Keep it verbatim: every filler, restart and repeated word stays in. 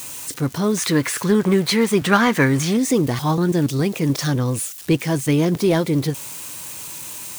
It's proposed to exclude New Jersey drivers using the Holland and Lincoln tunnels because they empty out into